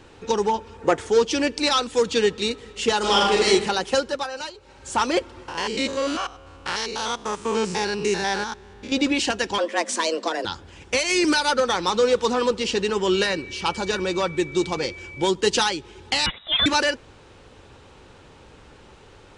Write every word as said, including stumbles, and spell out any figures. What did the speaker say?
করব, but fortunately unfortunately share মার্কেটে এই খেলা খেলতে পারে নাই। সামিট পিডিবির সাথে কন্ট্রাক্ট সাইন করে না। এই ম্যারাডোনার মাননীয় প্রধানমন্ত্রী সেদিনও বললেন সাত হাজার মেগাওয়াট বিদ্যুৎ হবে। বলতে চাই একবারের